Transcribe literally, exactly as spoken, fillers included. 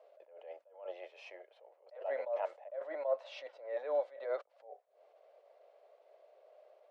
they were doing. They wanted you to shoot sort of every like month. A campaign. Every month, shooting a little video for